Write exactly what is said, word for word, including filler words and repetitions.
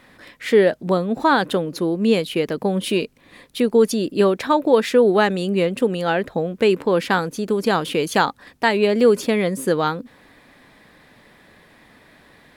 是文化种族灭绝的工具。据估计，有超过十五万名原住民儿童被迫上基督教学校，大约六千人死亡。